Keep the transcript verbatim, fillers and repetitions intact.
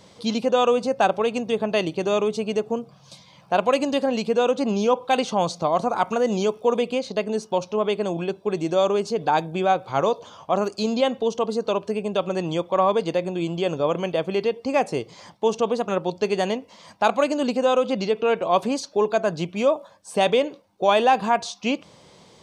কি লিখে দেওয়া রয়েছে, তারপরে কিন্তু এখানটায় লিখে দেওয়া রয়েছে কি দেখুন, তারপরে কিন্তু এখানে লিখে দেওয়া রয়েছে নিয়োগকারী সংস্থা, অর্থাৎ আপনাদের নিয়োগ করবে কে সেটা কিন্তু স্পষ্টভাবে এখানে উল্লেখ করে দিয়ে দেওয়া রয়েছে ডাক বিভাগ ভারত, অর্থাৎ ইন্ডিয়ান পোস্ট অফিসের তরফ থেকে কিন্তু আপনাদের নিয়োগ করা হবে, যেটা কিন্তু ইন্ডিয়ান গভর্নমেন্ট অ্যাফিলিয়েটেড, ঠিক আছে, পোস্ট অফিস আপনারা প্রত্যেকে জানেন। তারপরে কিন্তু লিখে দেওয়া রয়েছে directorate office Kolkata GPU seven Koilaghat street